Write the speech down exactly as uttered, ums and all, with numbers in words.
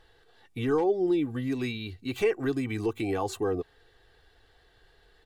you're only really, you can't really be looking elsewhere in the